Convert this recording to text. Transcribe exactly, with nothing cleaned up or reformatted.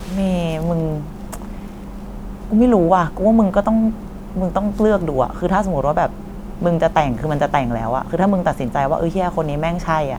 เมย์มึงกูไม่รู้ว่ะกูว่ามึงก็ต้องมึงต้องเลือกดูอะคือถ้าสมมติว่าแบบมึงจะแต่งคือมันจะแต่งแล้วอะคือถ้ามึงตัดสินใจว่าเออเฮียคนนี้แม่งใช่อะ